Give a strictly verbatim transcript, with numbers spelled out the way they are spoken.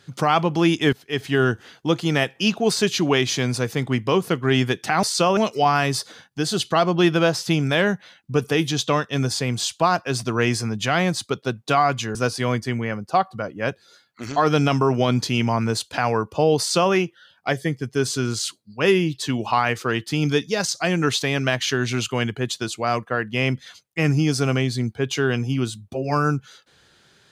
Probably if, if you're looking at equal situations, I think we both agree that talent-wise, this is probably the best team there, but they just aren't in the same spot as the Rays and the Giants. But the Dodgers, that's the only team we haven't talked about yet, mm-hmm. are the number one team on this power poll. Sully, I think that this is way too high for a team that, yes, I understand Max Scherzer is going to pitch this wild card game, and he is an amazing pitcher, and he was born